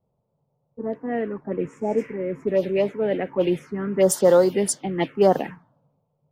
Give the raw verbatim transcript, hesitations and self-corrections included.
Trata de localizar y predecir el riesgo de la colisión de asteroides en la Tierra.